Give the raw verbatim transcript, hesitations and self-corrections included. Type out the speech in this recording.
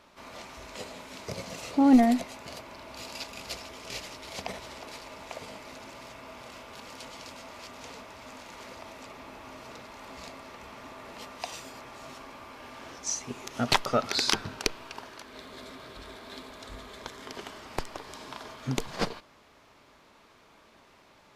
corner. Let's see up close.